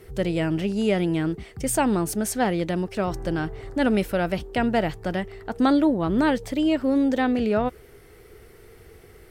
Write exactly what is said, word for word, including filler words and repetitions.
återigen regeringen tillsammans med Sverigedemokraterna när de i förra veckan berättade att man lånar trehundra miljarder